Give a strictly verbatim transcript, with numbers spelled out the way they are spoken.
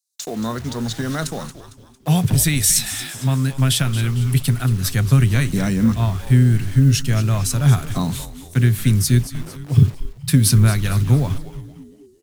två, men man vet inte vad man ska göra med två. Ja, precis. Man, man känner vilken ände ska jag börja i. Ja, hur, hur ska jag lösa det här? Ja. För det finns ju tusen vägar att gå.